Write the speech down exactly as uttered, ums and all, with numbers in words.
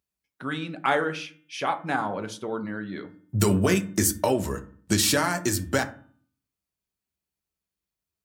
Green Irish. Shop now at a store near you. The wait is over. The Chi is back.